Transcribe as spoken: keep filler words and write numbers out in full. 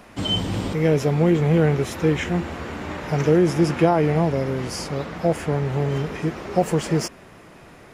Hey guys, I'm waiting here in the station, and there is this guy, you know, that is uh, offering him, he offers his